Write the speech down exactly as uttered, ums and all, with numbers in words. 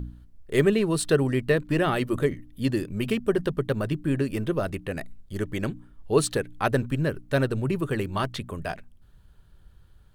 Emily oyster உள்ளிட்ட பிற ஆய்வுகள் இது மிகைப்படுத்தப்பட்ட மதிப்பீடு என்று வாதிட்டன, இருப்பினும் ஓஸ்டர் அதன் பின்னர் தனது முடிவுகளை மாற்றிக் கொண்டார்.